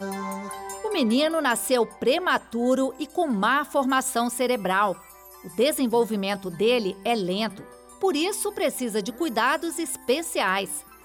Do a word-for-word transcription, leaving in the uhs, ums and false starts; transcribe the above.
O menino nasceu prematuro e com má formação cerebral. O desenvolvimento dele é lento, por isso precisa de cuidados especiais.